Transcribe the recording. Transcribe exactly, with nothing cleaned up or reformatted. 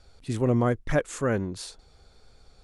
She's one of my pet friends.